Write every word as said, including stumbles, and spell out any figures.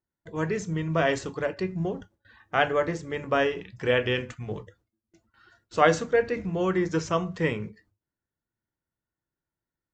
What is meant by isocratic mode and what is meant by gradient mode? So isocratic mode is the something